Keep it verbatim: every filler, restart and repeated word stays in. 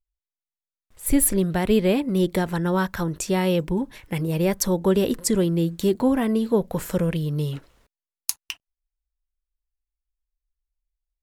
Cecily Mbarire nĩ ngavana wa kaunti ya Embu na nĩ arĩ atongoria iturwa-inĩ ingĩ ngũrani gũkũ bũrũri-inĩ.